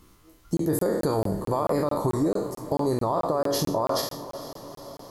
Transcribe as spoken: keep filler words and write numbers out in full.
Die Bevölkerung war evakuiert und in norddeutschen Ortschaften